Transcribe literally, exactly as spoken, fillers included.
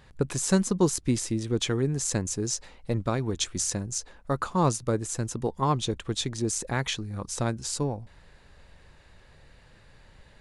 But the sensible species which are in the senses, and by which we sense, are caused by the sensible object which exists actually outside the soul.